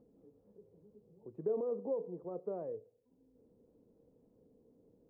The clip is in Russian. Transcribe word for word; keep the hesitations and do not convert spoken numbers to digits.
У тебя мозгов не хватает.